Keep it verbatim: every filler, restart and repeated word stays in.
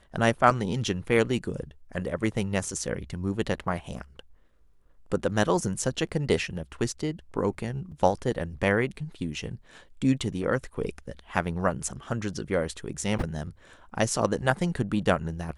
and I found the engine fairly good and everything necessary to move it at my hand. But the metal's in such a condition of twisted, broken, vaulted, and buried confusion due to the earthquake that, having run some hundreds of yards to examine them, I saw that nothing could be done in that